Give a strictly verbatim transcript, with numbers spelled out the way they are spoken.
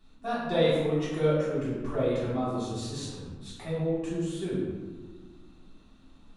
That day for which Gertrude had prayed her mother's assistance came all too soon.